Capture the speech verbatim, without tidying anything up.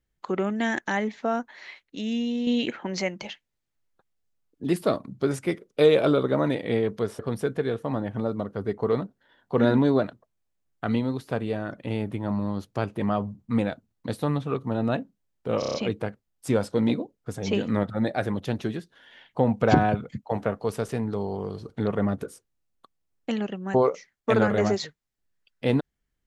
Corona, Alfa y Home Center. Listo, pues es que eh, a la larga, mane- eh, pues Home Center y Alfa manejan las marcas de Corona. Corona es Ujú. muy buena. A mí me gustaría, eh, digamos, para el tema, mira, esto no se lo recomienda a nadie, pero Sí, ahorita si vas conmigo, pues ahí yo, sí. nosotros ne- hacemos chanchullos, comprar, comprar cosas en los, en los remates. En los Por, remates. en ¿Por los dónde es eso? remates.